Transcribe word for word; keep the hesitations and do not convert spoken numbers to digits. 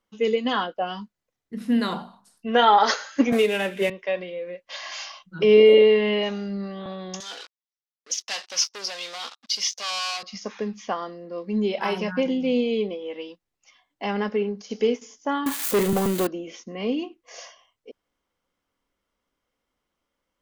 avvelenata? No, No, quindi non è Biancaneve. no. Ehm, Aspetta, scusami, ma ci sto, ci sto pensando. Quindi ha i Vai, vai. capelli neri, è una principessa del mondo Disney.